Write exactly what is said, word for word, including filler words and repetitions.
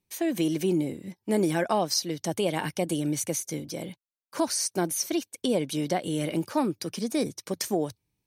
Därför vill vi nu, när ni har avslutat era akademiska studier, kostnadsfritt erbjuda er en kontokredit på två